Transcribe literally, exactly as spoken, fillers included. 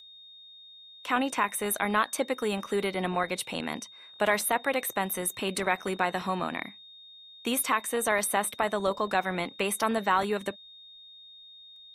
County taxes are not typically included in a mortgage payment, but are separate expenses paid directly by the homeowner. These taxes are assessed by the local government based on the value of the